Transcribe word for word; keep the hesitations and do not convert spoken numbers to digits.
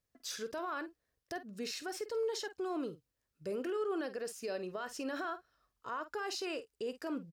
श्रुतवान् तत् विश्वसितुं न शक्नोमि। बेङ्गलूरुनगरस्य निवासिनः आकाशे एकं